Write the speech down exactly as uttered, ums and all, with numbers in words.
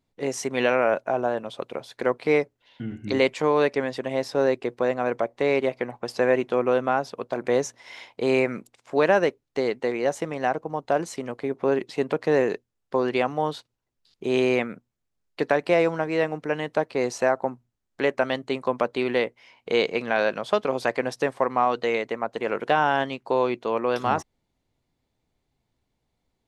es similar a, a la de nosotros. Creo que el Ujú. hecho de que menciones eso de que pueden haber bacterias, que nos cueste ver y todo lo demás, o tal vez em, fuera de, de, de vida similar como tal, sino que yo pod- siento que podríamos, em, ¿qué tal que haya una vida en un planeta que sea completamente incompatible eh, en la de nosotros? O sea, que no estén formados de, de material orgánico y todo lo demás.